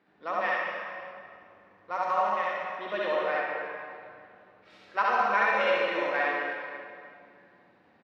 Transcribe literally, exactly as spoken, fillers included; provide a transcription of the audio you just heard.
แล้วไงรักเขาไงมีประโยชน์อะไรรักเขาทำร้ายตัวเองมีประโยชน์อะไร